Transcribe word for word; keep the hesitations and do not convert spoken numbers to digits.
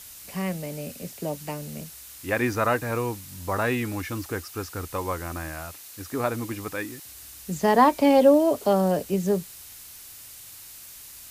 लिखा है मैंने इस लॉकडाउन में। यार ये जरा ठहरो बड़ा ही इमोशंस को एक्सप्रेस करता हुआ गाना है यार, इसके बारे में कुछ बताइए। जरा ठहरो इज अ